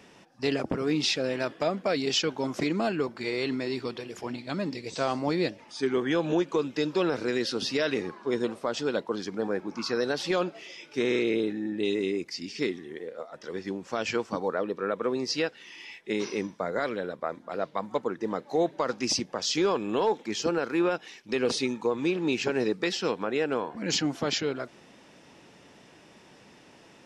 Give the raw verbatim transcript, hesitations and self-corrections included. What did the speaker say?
de la provincia de La Pampa, y eso confirma lo que él me dijo telefónicamente, que estaba muy bien. Se lo vio muy contento en las redes sociales después del fallo de la Corte Suprema de Justicia de la Nación, que le exige, a través de un fallo favorable para la provincia, eh, en pagarle a la, Pampa, a la Pampa por el tema coparticipación, ¿no? Que son arriba de los cinco mil millones de pesos, Mariano. Bueno, es un fallo de la